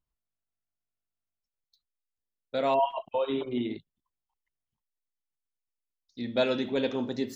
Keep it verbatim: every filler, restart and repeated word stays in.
Però poi il bello di quelle competizioni